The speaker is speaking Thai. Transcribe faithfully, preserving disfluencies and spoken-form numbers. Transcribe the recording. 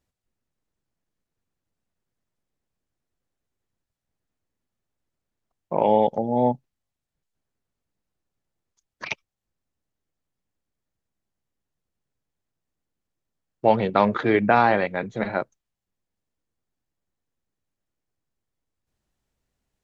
อ๋ออ๋อมองเห็นตอนกลางคืนได้อะไรอย่างนั้นใช่ไหมครับ